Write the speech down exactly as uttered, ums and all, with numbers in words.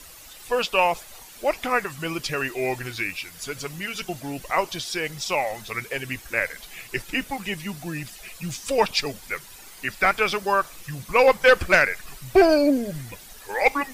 First off, what kind of military organization sends a musical group out to sing songs on an enemy planet? If people give you grief, you force choke them. If that doesn't work, you blow up their planet. Boom! Problem